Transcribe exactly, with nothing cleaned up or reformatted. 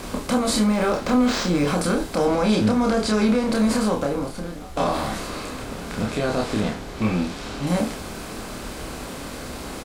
楽しめる楽しいはずと思い、うん、友達をイベントに誘ったりもする。ああ、抜け当たってるやん。うん。ね。